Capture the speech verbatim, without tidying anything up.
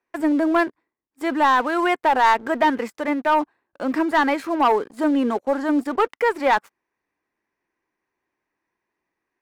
जोंदोंमोन जेब्ला बै वेटारआ गोदान रेस्टुरेन्टाव ओंखाम जानाय समाव जोंनि नखरजों जोबोद गाज्रि आखु